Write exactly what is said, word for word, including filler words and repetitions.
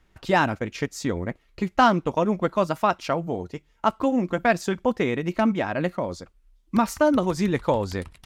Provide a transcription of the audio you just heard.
chiara percezione che tanto qualunque cosa faccia o voti ha comunque perso il potere di cambiare le cose. Ma stando così le cose,